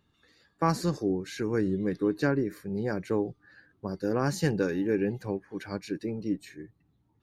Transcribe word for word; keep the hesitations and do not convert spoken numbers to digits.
巴斯湖是位于美国加利福尼亚州马德拉县的一个人口普查指定地区。